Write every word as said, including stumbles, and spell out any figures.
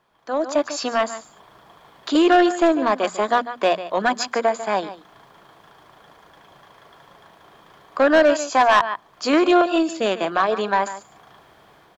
到着します。黄色い線まで下がってお待ちください。この列車はじゅう両編成で参ります。